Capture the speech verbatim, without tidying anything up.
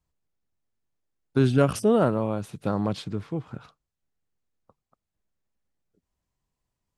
P S G Arsenal, ouais, c'était un match de fou, frère.